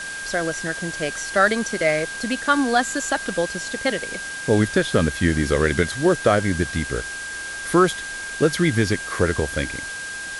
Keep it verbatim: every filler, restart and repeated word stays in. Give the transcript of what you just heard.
our listener can take starting today to become less susceptible to stupidity? Well, we've touched on a few of these already, but it's worth diving a bit deeper. First, let's revisit critical thinking.